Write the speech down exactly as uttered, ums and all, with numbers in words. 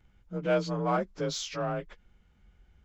Who doesn't like this strike?